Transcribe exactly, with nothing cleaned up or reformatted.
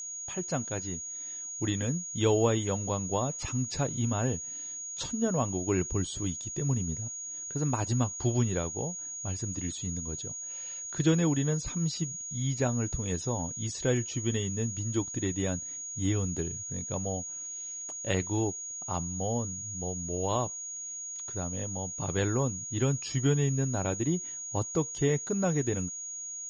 팔 장까지 우리는 여호와의 영광과 장차 임할 천년왕국을 볼 수 있기 때문입니다. 그래서 마지막 부분이라고 말씀드릴 수 있는 거죠. 그 전에 우리는 삼십이 장을 통해서 이스라엘 주변에 있는 민족들에 대한 예언들, 그러니까 뭐 애굽, 암몬, 뭐 모압, 그 다음에 뭐 바벨론, 이런 주변에 있는 나라들이 어떻게 끝나게 되는,